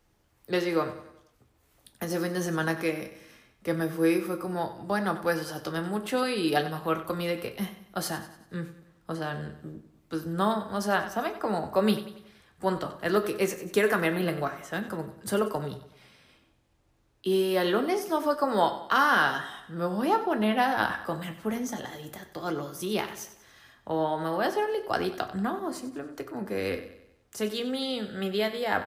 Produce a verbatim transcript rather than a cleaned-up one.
Les digo, ese fin de semana que, que me fui fue como, bueno, pues, o sea, tomé mucho y a lo mejor comí de que, eh, o sea, mm, o sea, pues no, o sea, ¿saben? Como comí, punto. Es lo que es, quiero cambiar mi lenguaje, ¿saben? Como solo comí. Y el lunes no fue como, ah, me voy a poner a comer pura ensaladita todos los días. O me voy a hacer un licuadito. No, simplemente como que seguí mi, mi día a día.